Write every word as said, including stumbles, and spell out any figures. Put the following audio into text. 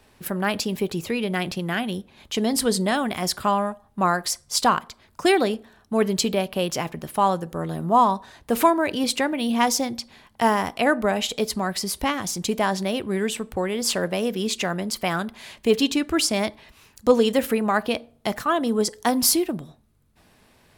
From nineteen fifty-three to nineteen ninety, Chemnitz was known as Karl Marx Stadt. Clearly, more than two decades after the fall of the Berlin Wall, the former East Germany hasn't uh, airbrushed its Marxist past. In two thousand eight, Reuters reported a survey of East Germans found fifty-two percent believed the free market economy was unsuitable.